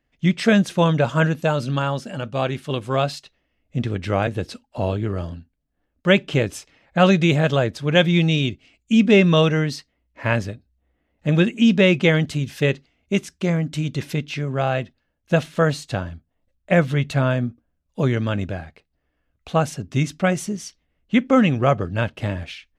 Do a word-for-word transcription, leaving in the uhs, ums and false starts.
You transformed one hundred thousand miles and a body full of rust into a drive that's all your own. Brake kits, L E D headlights, whatever you need, eBay Motors has it. And with eBay Guaranteed Fit, it's guaranteed to fit your ride the first time, every time, or your money back. Plus, at these prices, you're burning rubber, not cash.